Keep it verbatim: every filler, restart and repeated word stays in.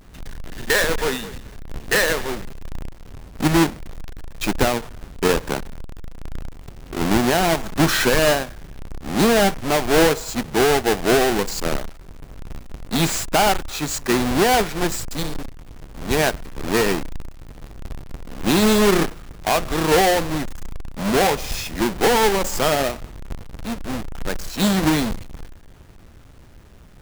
Левый, левый. Или читал это. У меня в душе ни одного седого волоса, и старческой нежности нет в ней. Мир огромный мощью голоса, и был красивый